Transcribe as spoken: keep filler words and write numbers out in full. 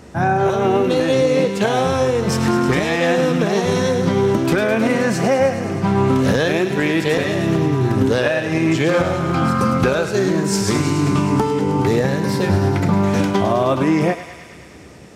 How many times can a man turn his head and pretend that he just doesn't see the answer? I'll be